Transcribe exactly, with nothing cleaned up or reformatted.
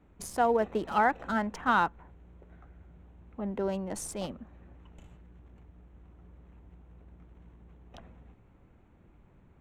sew with the arc on top when doing this seam.